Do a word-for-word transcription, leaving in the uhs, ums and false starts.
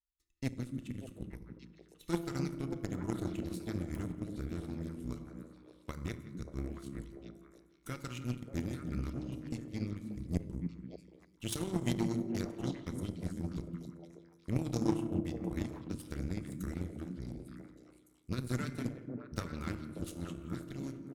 И пусть через кубок. С той стороны кто-то перебросил через стену веревку с завязанными узлами. Побег готовили смерть. Каторжники перелезли наружу и кинулись к Днепру. Часовой увидел их и открыл огонь из винтовки. Ему удалось убить двоих, остальные вскрыли прикрылки. Надзиратель Давнач, услышав выстрелы,